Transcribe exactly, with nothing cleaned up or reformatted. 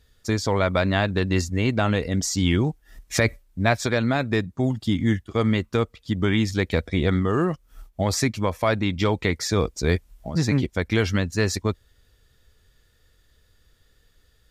sur la bannière de Disney dans le M C U. Fait que naturellement, Deadpool qui est ultra méta puis qui brise le quatrième mur, on sait qu'il va faire des jokes avec ça, tu sais. On mm-hmm. sait qu'il... Fait que là, je me disais, c'est quoi?